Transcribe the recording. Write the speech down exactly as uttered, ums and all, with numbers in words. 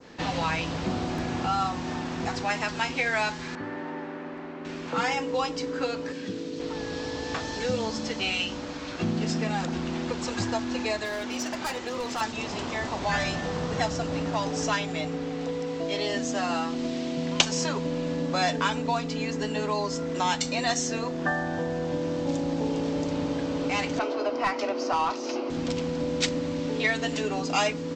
Why? Um, that's why I have my hair up. I am going to cook noodles today. Just gonna put some stuff together. These are the kind of noodles I'm using here in Hawaii. We have something called saimin. It is uh, it's a soup, but I'm going to use the noodles not in a soup. And it comes with a packet of sauce. Here are the noodles. I